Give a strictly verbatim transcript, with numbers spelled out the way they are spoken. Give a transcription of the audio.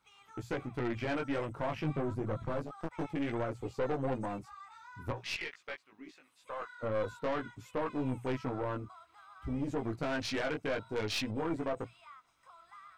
Secretary Janet Yellen cautioned Thursday that prices will continue to rise for several more months, though she expects the recent start, uh, start, startling inflation run to ease over time. She added that uh, she worries about the